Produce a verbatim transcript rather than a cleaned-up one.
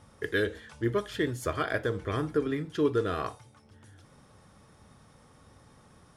එට විපක්ෂයෙන් සහ ඇතැම් ප්‍රාන්තවලින් චෝදනා.